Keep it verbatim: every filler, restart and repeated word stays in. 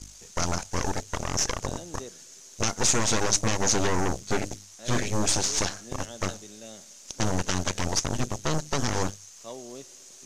palattua yrittämään sieltä. Mä pysyn sellaista neuvosen joulun kirjuisessa, että on mitään tekemistä, niin hypätään nyt tähän